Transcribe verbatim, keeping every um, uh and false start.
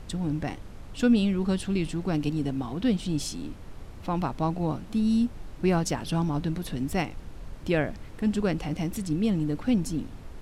中文版，说明如何处理主管给你的矛盾讯息。方法包括：第一，不要假装矛盾不存在；第二，跟主管谈谈自己面临的困境；